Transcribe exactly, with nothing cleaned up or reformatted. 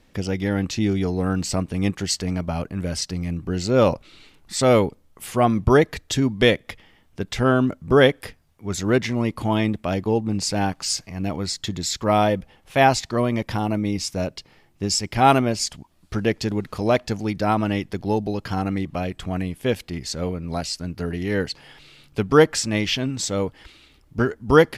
because I guarantee you you'll learn something interesting about investing in Brazil. So, from brick to B I C. The term brick was originally coined by Goldman Sachs, and that was to describe fast-growing economies that this economist predicted would collectively dominate the global economy by twenty fifty, so in less than thirty years. The BRICS nation, so B R I C